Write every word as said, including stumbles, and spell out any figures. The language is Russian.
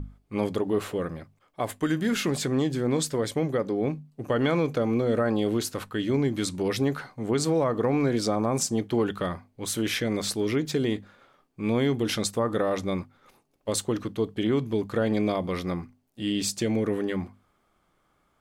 но в другой форме. А в полюбившемся мне девяносто восьмом году упомянутая мной ранее выставка «Юный безбожник» вызвала огромный резонанс не только у священнослужителей, но и у большинства граждан, поскольку тот период был крайне набожным и с тем уровнем